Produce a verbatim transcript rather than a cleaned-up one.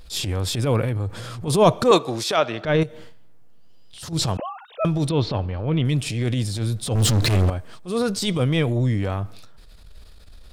写哦，写在我的 app。我说啊，个股下跌该出场三步骤扫描。我里面举一个例子，就是中枢 K Y。我说这基本面无语啊。